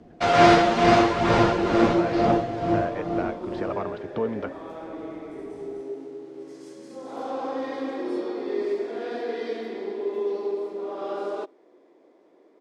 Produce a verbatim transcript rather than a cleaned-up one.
Että kyllä siellä varmasti toiminta